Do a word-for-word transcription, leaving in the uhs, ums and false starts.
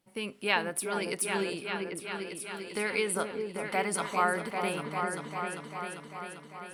I think, yeah, that's really, it's really, yeah, it's really, it's really, there is a, that is a hard thing.